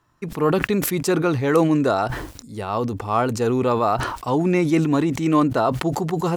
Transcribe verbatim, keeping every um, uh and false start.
ಈ ಪ್ರಾಡಕ್ಟಿನ್ ಫೀಚರ್ಗಳ್ ಹೇಳೋ ಮುಂದ ಯಾವ್ದ್ ಭಾಳ ಜರೂರವ ಅವ್ನೇ ಎಲ್ಲ್ ಮರೀತೀನೋ ಅಂತ ಪುಕುಪುಕು ಹತ್ತದ.